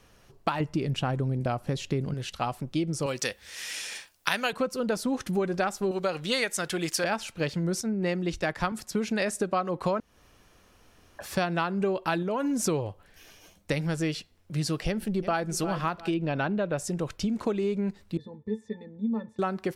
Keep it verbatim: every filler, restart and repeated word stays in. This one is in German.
bald die Entscheidungen da feststehen und es Strafen geben sollte. Einmal kurz untersucht wurde das, worüber wir jetzt natürlich zuerst sprechen müssen, nämlich der Kampf zwischen Esteban Ocon und Fernando Alonso. Denkt man sich, wieso kämpfen die beiden so hart gegeneinander? Das sind doch Teamkollegen, die so ein bisschen im Niemandsland gefangen